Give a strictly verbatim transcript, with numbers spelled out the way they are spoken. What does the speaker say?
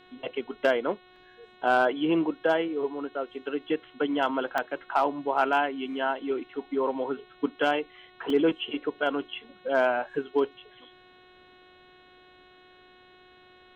ጥያቄ ጉዳይ ነው ይህን ጉዳይ የኦሮሞ ነጻ አውጪ ድርጅት በእኛ አመለካከት ካሁን በኋላ የኛ የኢትዮጵያ ኦሮሞ ህዝብ ጉዳይ ከሌሎች የኢትዮጵያኖች ህዝቦች